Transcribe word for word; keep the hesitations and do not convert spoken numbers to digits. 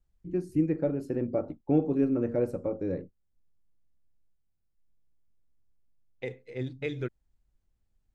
sin dejar de ser empático. ¿Cómo podrías manejar esa parte de ahí? El, el, el